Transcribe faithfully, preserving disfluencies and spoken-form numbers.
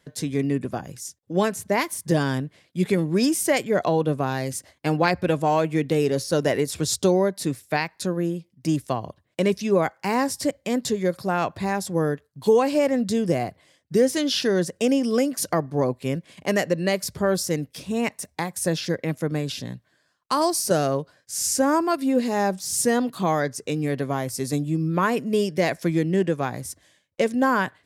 to your new device. Once that's done, you can reset your old device and wipe it of all your data so that it's restored to factory default. And if you are asked to enter your cloud password, go ahead and do that. This ensures any links are broken and that the next person can't access your information. Also, some of you have SIM cards in your devices and you might need that for your new device. If not,